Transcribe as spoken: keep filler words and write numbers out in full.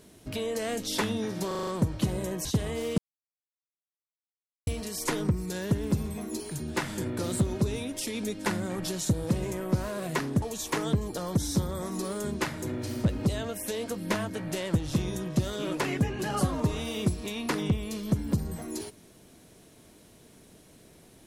Looking at you, one can't change just to make. Cause the way you treat me, girl, just ain't right. Always frontin' on someone, but never think about the damage you done to me.